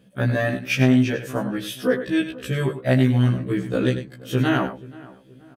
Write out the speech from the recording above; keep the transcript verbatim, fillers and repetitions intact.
and then change it from restricted to anyone with the link. So now,